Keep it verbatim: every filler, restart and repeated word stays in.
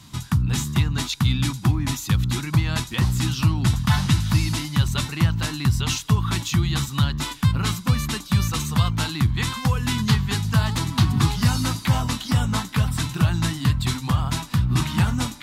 На стеночке любуюсь, я в тюрьме опять сижу. Менты меня запрятали, за что хочу я знать. Разбой статью сосватали, век воли не видать. Лукьяновка, Лукьяновка, центральная тюрьма. Лукьяновка,